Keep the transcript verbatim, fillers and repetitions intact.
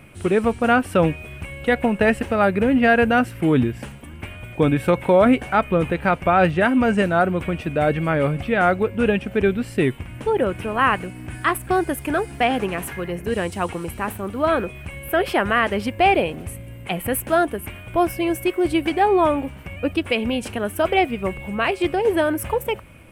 por evaporação, que acontece pela grande área das folhas. Quando isso ocorre, a planta é capaz de armazenar uma quantidade maior de água durante o período seco. Por outro lado, as plantas que não perdem as folhas durante alguma estação do ano são chamadas de perenes. Essas plantas possuem um ciclo de vida longo, o que permite que elas sobrevivam por mais de dois anos consecutivos.